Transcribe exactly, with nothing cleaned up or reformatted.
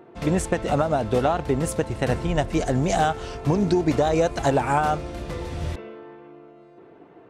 بنسبة أمام الدولار بنسبة ثلاثين بالمئة منذ بداية العام